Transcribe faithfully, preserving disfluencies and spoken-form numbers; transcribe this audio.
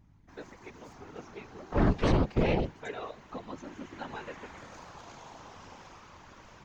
los equipos con los que juego, okay. Pero como son sus tamales.